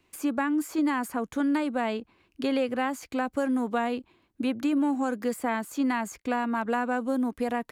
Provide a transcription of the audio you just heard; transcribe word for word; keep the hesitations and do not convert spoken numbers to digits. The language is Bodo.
सिबां चीना सावथुन नायबाय, गेलेग्रा सिख्लाफोर नुबाय, बिब्दि महर गोसा चीना सिख्ला माब्लाबाबो नुफेराखै।